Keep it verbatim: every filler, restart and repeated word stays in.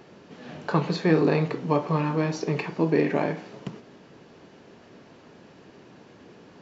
Compassvale Link, Wapona West and Keppel Bay Drive.